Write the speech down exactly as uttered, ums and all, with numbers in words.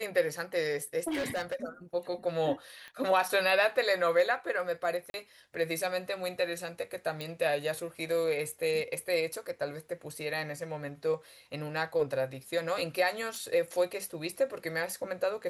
Interesante, es esto está empezando un poco como como a sonar a telenovela, pero me parece precisamente muy interesante que también te haya surgido este este hecho que tal vez te pusiera en ese momento en una contradicción, ¿no? ¿En qué años, eh, fue que estuviste? Porque me has comentado que